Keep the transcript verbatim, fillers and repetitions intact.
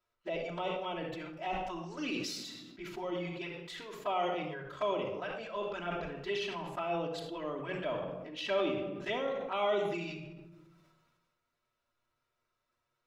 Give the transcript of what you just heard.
that you might want to do at the least before you get too far in your coding. Let me open up an additional File Explorer window and show you. There are the